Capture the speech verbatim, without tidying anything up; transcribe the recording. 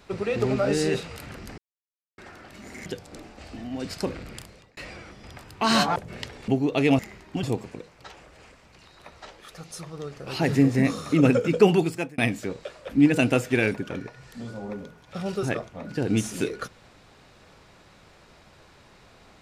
プレートもないし。じゃもう一度取れ。ああ、僕あげます。もうしょうかこれ。二つほどいただいて。はい、全然今一個も僕使ってないんですよ。皆さん助けられてたんで。あ、本当ですか。はい、じゃあ三つ。